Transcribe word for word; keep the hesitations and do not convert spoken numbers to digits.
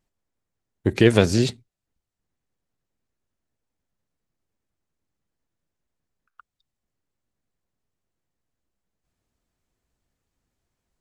Ok, vas-y.